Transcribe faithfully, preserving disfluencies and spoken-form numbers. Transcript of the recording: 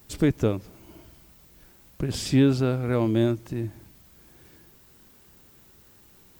respeitando. Precisa realmente